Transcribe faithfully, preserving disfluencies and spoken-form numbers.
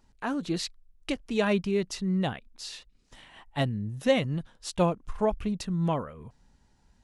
I'll just get the idea tonight, and then start properly tomorrow.